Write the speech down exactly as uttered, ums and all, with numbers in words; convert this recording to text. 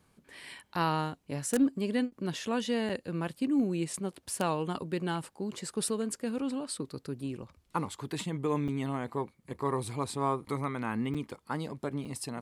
A já jsem někde našla, že Martinů ji snad psal na objednávku Československého rozhlasu toto dílo. Ano, skutečně bylo míněno jako, jako rozhlasová, to znamená, není to ani operní inscenace,